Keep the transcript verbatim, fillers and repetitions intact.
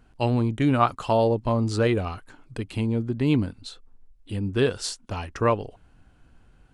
Only do not call upon Zadok, the king of the demons, in this thy trouble.